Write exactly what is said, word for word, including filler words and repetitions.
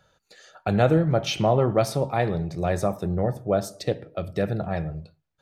Another, much smaller Russell Island lies off the north-west tip of Devon Island.